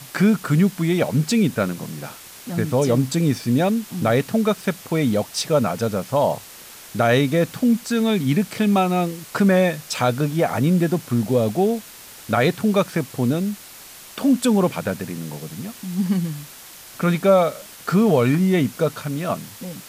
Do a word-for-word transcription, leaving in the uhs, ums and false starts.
그 근육 부위에 염증이 있다는 겁니다. 염증. 그래서 염증이 있으면 음. 나의 통각세포의 역치가 낮아져서 나에게 통증을 일으킬 만큼의 자극이 아닌데도 불구하고 나의 통각세포는 통증으로 받아들이는 거거든요. 그러니까 그 원리에 입각하면 네.